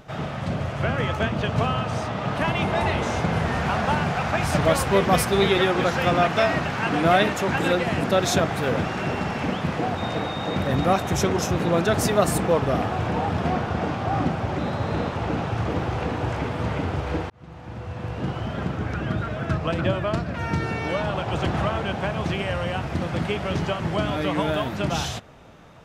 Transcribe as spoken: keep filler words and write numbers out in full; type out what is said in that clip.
Sivasspor baskılı geliyor bu dakikalarda. Mülayim çok güzel bir kurtarış yaptı. Emrah köşe vuruşunu kullanacak Sivasspor'da. Well, it was a crowded penalty area, but the keeper's done well to hold on to that.